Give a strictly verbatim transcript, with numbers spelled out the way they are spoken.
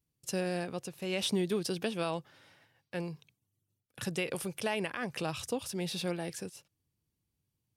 Uh, wat de V S nu doet, dat is best wel een, gede- of een kleine aanklacht, toch? Tenminste, zo lijkt het.